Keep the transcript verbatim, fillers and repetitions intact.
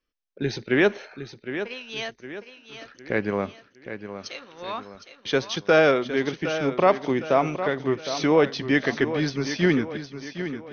Лиса, привет. Лиса, привет. Привет. Привет. Привет. Как дела? Как дела? Чего? Сейчас читаю биографическую правку, и там как бы все о тебе как о бизнес-юнит.